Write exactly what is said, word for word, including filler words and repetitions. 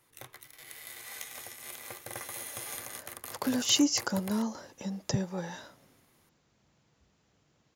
включить канал нтв